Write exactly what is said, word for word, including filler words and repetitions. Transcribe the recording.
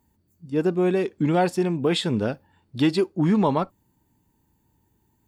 Ya da böyle üniversitenin başında gece uyumamak